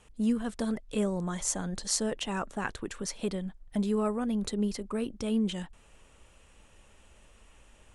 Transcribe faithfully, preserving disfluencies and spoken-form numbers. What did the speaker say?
You have done ill, my son, to search out that which was hidden, and you are running to meet a great danger.